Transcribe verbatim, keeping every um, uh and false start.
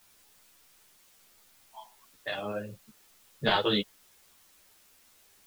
Trời ơi, giờ tôi